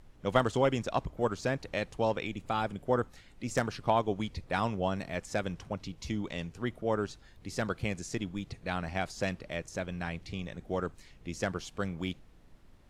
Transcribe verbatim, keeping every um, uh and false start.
November soybeans up a quarter cent at twelve eighty-five and a quarter. December Chicago wheat down one at seven twenty-two and three quarters. December Kansas City wheat down a half cent at seven nineteen and a quarter. December spring wheat